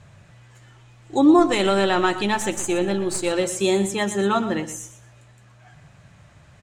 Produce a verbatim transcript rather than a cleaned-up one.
Un modelo de la máquina se exhibe en el Museo de Ciencias de Londres.